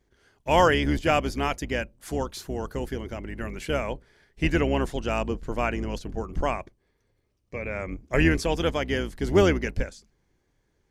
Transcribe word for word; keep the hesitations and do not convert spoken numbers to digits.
Ari, whose job is not to get forks for Cofield and Company during the show, he did a wonderful job of providing the most important prop. But um, are you insulted if I give – because Willie would get pissed.